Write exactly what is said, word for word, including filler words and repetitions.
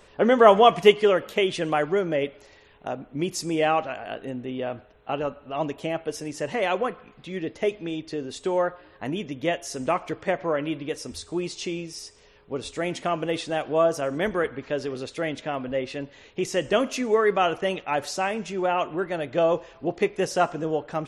I remember on one particular occasion, my roommate uh, meets me out uh, in the uh, out on the campus, and he said, "Hey, I want you to take me to the store. I need to get some Doctor Pepper. I need to get some squeezed cheese." What a strange combination that was. I remember it because it was a strange combination. He said, "Don't you worry about a thing. I've signed you out. We're going to go. We'll pick this up, and then we'll come